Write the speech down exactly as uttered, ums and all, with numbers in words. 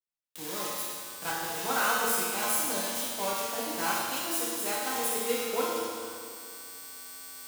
Para comemorar, você que é assinante pode convidar quem você quiser para receber o